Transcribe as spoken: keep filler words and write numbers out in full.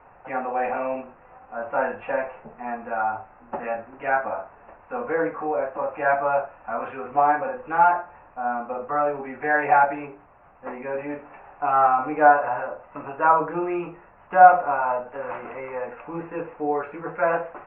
On the way home, I decided to check, and uh, they had Gappa. So very cool X Plus Gappa. I wish it was mine, but it's not. Um, but Burley will be very happy. There you go, dude. Um, we got uh, some Hazawa Gumi stuff, uh, a, a exclusive for Superfest.